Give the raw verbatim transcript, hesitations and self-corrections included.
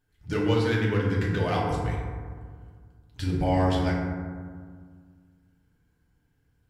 There wasn't anybody that could go out with me to the bars and that.